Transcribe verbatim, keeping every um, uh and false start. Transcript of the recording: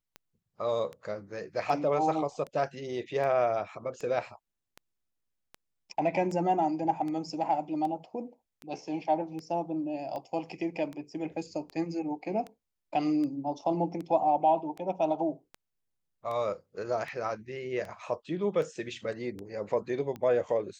اه كان ده ده حتى المدرسة انا الخاصة بتاعتي فيها حمام سباحة. انا كان زمان عندنا حمام سباحه قبل ما ندخل، بس مش عارف بسبب ان اطفال كتير كانت بتسيب الحصه وبتنزل وكده، كان الاطفال ممكن توقع بعض وكده فلغوه. اه لا احنا عندي حاطينه بس مش مالينه، يعني مفضينه بالمية خالص.